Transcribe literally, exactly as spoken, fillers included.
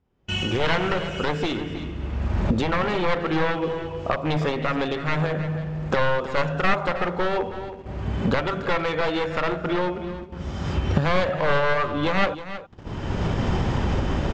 घेरंड ऋषि जिन्होंने यह प्रयोग अपनी संहिता में लिखा है। तो सहस्त्रार चक्र को जागृत करने का यह सरल प्रयोग है और यह